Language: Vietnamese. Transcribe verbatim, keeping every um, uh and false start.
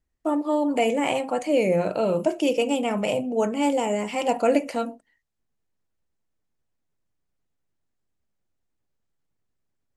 From home đấy là em có thể ở bất kỳ cái ngày nào mà em muốn hay là hay là có lịch không?